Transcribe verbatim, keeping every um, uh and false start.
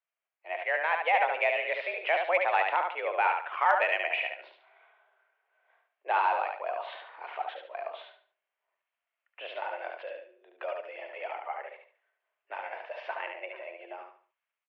And if you're not yet on the edge of your seat, just wait till I talk to you about carbon emissions. No, I like whales. I fucks with whales. Just not enough to go to the N P R party. Not enough to sign anything, you know?